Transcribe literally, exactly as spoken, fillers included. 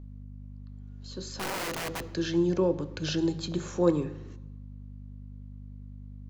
все самое робот ты же не робот ты же на телефоне